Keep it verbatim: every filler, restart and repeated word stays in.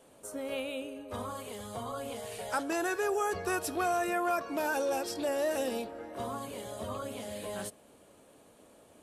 Say, oh yeah, oh yeah. I mean, if it worth it, well, you rock my last name. Oh yeah, oh yeah, yeah.